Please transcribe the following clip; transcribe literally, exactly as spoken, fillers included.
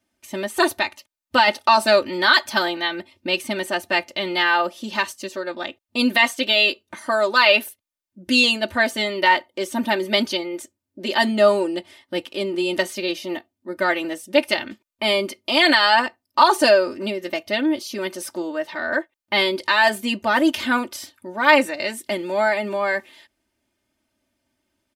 makes him a suspect. But also not telling them makes him a suspect, and now he has to sort of, like, investigate her life, being the person that is sometimes mentioned, the unknown, like, in the investigation regarding this victim. And Anna also knew the victim. She went to school with her. And as the body count rises and more and more